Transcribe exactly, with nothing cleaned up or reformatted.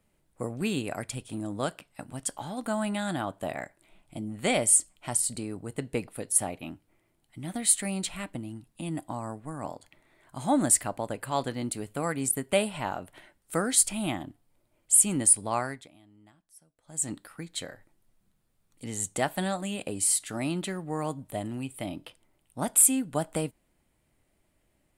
where we are taking a look at what's all going on out there. And this has to do with a Bigfoot sighting, another strange happening in our world. A homeless couple that called it into authorities that they have firsthand seen this large and not so pleasant creature. It is definitely a stranger world than we think. Let's see what they've